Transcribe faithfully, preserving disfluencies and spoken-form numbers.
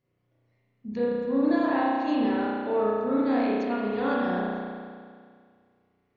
The Bruna Alpina or Bruna Italiana